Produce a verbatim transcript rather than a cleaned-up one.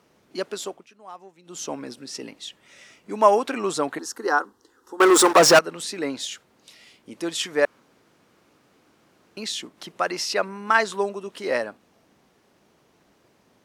E a pessoa continuava ouvindo o som mesmo em silêncio. E uma outra ilusão que eles criaram foi uma ilusão baseada no silêncio. Então eles tiveram um silêncio que parecia mais longo do que era.